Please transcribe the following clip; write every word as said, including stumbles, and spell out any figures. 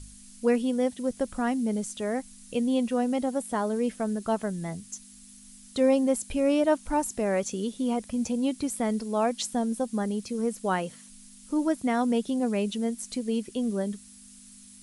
where he lived with the Prime Minister in the enjoyment of a salary from the government. During this period of prosperity, he had continued to send large sums of money to his wife, who was now making arrangements to leave England.